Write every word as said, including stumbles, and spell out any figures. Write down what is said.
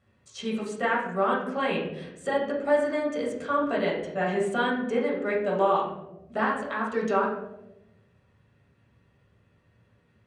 Chief of Staff Ron Klain said the president is confident that his son didn't break the law. That's after Josh